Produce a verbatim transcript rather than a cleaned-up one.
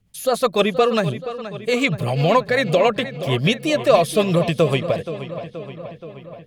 ବିଶ୍ୱାସ କରିପାରୁ ନାହିଁ ଏହି ଭ୍ରମଣକାରୀ ଦଳଟି କେମିତି ଏତେ ଅସଙ୍ଗଠିତ ହୋଇପାରେ।